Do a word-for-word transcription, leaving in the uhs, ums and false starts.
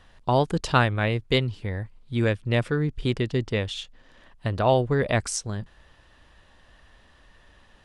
All the time I have been here, you have never repeated a dish, and all were excellent.